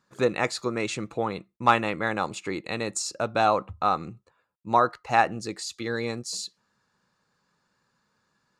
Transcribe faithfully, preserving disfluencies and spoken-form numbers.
an exclamation point, My Nightmare on Elm Street, and it's about um, Mark Patton's experience